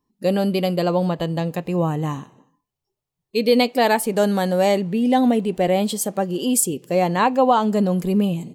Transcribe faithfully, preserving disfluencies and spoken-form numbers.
Ganon din ang dalawang matandang katiwala. Idineklara si Don Manuel bilang may diferensya sa pag-iisip kaya nagawa ang ganong krimen.